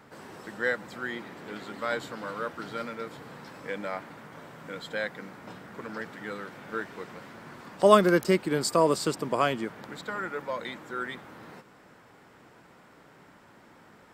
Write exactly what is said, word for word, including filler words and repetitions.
to grab three. It is advised from our representatives, and uh, in a stack and put them right together very quickly. How long did it take you to install the system behind you? We started at about eight thirty.